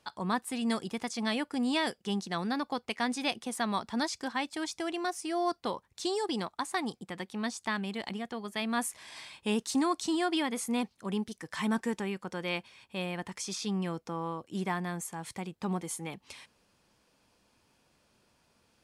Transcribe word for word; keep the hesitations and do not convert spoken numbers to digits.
お祭りのいでたちがよく似合う元気な女の子って感じで、今朝も楽しく拝聴しておりますよと金曜日の朝にいただきました。メールありがとうございます。えー、昨日金曜日はですね、オリンピック開幕ということで、えー、私新業と飯田アナウンサーふたりともですね、